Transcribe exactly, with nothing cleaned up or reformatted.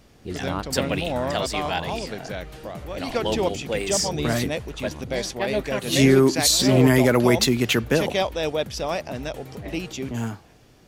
is yeah, not somebody tells you about it. Well, you, know, you got two options. You can jump on the right. internet, which is the best way. No go to you, so you know, you got to wait till you get your bill. Check out their website, and that will lead you. Yeah.